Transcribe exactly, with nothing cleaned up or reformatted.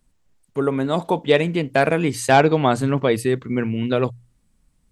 Por lo menos copiar e intentar realizar como hacen los países de primer mundo a los